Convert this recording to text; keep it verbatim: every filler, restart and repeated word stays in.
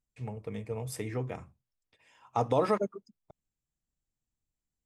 de mão também que eu não sei jogar. Adoro jogar.